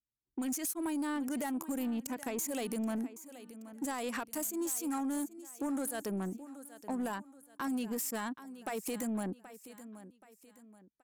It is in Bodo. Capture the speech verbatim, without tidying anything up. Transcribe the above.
मोनसे समायना गोदान घड़ीनि थाखाय सोलायदोंमोन जाय हप्तासेनि सिङावनो बन्द जादोंमोन अब्ला आंनि गोसोआ बायफ्लेदोंमोन